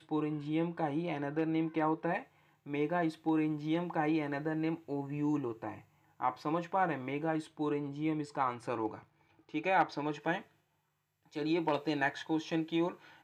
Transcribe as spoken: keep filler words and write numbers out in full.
Sporangium का ही another name क्या होता है, मेगा स्पोरेंजियम का ही अनदर नेम ओव्यूल होता है। आप समझ पा रहे हैं, मेगा स्पोरेंजियम इसका आंसर होगा। ठीक है, आप समझ पाए। चलिए बढ़ते हैं नेक्स्ट क्वेश्चन की ओर।